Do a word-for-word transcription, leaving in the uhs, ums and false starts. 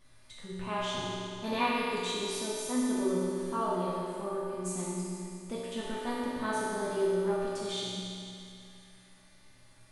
compassion, and added that she was so sensible of the folly of her former consent that to prevent the possibility of a repetition